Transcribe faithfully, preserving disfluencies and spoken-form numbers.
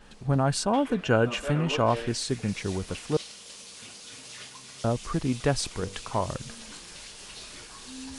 When I saw the judge finish off his signature with a flip, a pretty desperate card.